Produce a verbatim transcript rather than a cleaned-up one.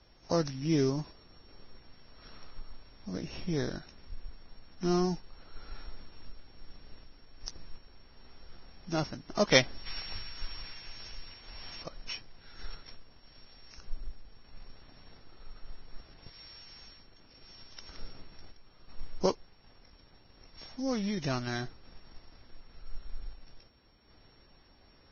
or view right here. No. Nothing. Okay. Fudge. Whoop. Who are you down there?